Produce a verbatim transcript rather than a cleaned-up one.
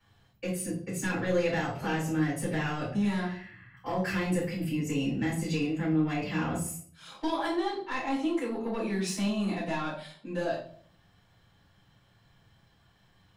it's it's not really about plasma. It's about yeah. all kinds of confusing messaging from the White House. Well, and then I, I think what you're saying about the